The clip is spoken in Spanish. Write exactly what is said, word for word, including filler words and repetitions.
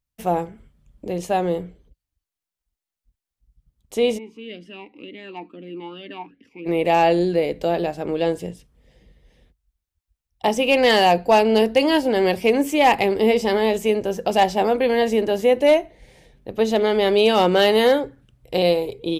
Fa, del SAME. Sí, sí, sí, o sea, era la coordinadora general de todas las ambulancias. Así que nada, cuando tengas una emergencia, en vez de llamar al ciento, o sea, llama primero al ciento siete, después llama a mi amigo, a Mana, eh, y